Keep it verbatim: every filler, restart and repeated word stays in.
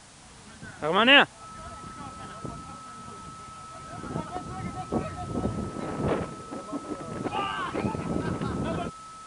Hermanie!